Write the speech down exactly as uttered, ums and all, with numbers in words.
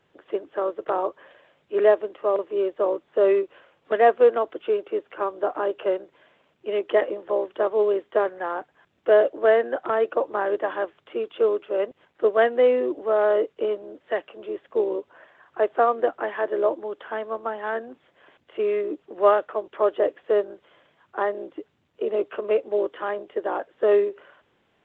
since I was about eleven, twelve years old. So whenever an opportunity has come that I can, you know, get involved, I've always done that. But when I got married, I have two children. But when they were in secondary school, I found that I had a lot more time on my hands to work on projects and, and you know, commit more time to that. So